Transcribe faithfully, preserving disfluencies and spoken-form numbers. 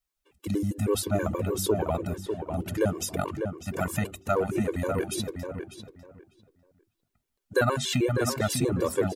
glider och svävar den sovande mot glömskan i perfekta och eviga ruset. Denna kemiska syndafel